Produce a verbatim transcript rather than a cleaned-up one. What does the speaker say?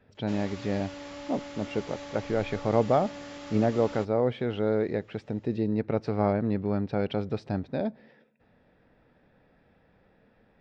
gdzie no, na przykład trafiła się choroba i nagle okazało się, że jak przez ten tydzień nie pracowałem, nie byłem cały czas dostępny,